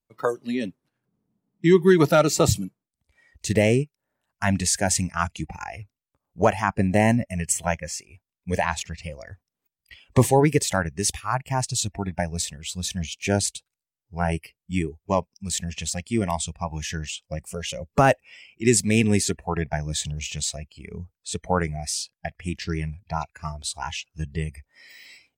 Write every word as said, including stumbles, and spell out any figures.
are currently in. Do you agree with that assessment? Today, I'm discussing Occupy, what happened then and its legacy, with Astra Taylor. Before we get started, this podcast is supported by listeners, listeners just like you. Well, listeners just like you and also publishers like Verso. But it is mainly supported by listeners just like you, supporting us at patreon.com slash the dig.